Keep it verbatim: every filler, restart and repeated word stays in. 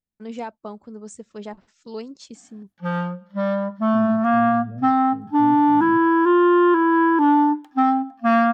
No Japão, quando você for já fluentíssimo. Sim, sim, bastante, bastante.